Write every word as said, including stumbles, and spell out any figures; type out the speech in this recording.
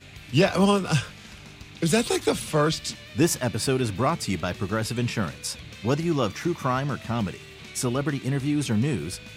Yeah, well, is that like the first? This episode is brought to you by Progressive Insurance. Whether you love true crime or comedy, celebrity interviews or news,